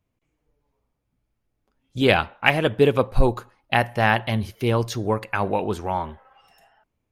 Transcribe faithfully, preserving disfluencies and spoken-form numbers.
Yeah, I had a bit of a poke at that and failed to work out what was wrong.